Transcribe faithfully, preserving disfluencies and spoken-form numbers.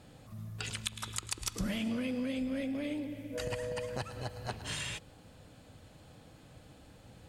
Ring, ring, ring, ring, ring.